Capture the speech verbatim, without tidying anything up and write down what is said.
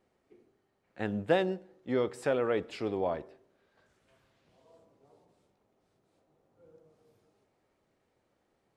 and then you accelerate through the white.